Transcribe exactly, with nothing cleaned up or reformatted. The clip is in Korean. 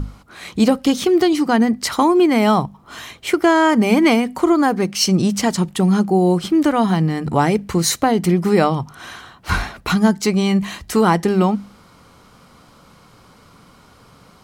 이렇게 힘든 휴가는 처음이네요. 휴가 내내 코로나 백신 이 차 접종하고 힘들어하는 와이프 수발 들고요. 방학 중인 두 아들놈